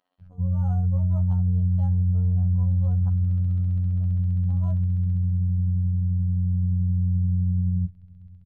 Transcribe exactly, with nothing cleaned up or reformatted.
除了工作上，也像你说的一样，工作上，然后。